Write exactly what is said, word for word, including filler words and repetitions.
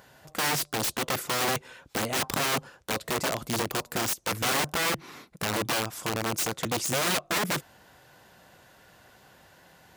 Podcast, bei Spotify, bei Apple. Dort könnt ihr auch diesen Podcast bewerten. Darüber freuen wir uns natürlich sehr. Und wir